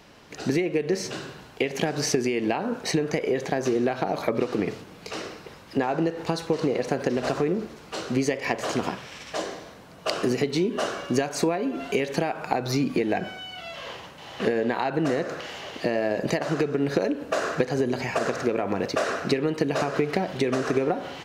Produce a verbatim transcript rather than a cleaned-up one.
بزي قدس إرترا بس زي لا سلمت إرترا زي لا خا خبركم يوم نعبنت باسبورت ني إرترا تلقى خوينو فيزا حتى تنقع إذا حجي ذات سواي إرترا أبزي يلان نعبنت أنت راح نقبل نخل بتهزل لك حاجة تقبرها مالتي جرمن تلقى خوينكا جرمن تقبرها